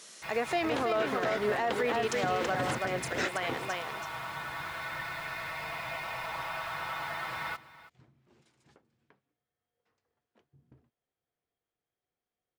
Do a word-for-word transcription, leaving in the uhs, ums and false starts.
Agafemi Holodner knew every detail of Levin's plans for his land. land.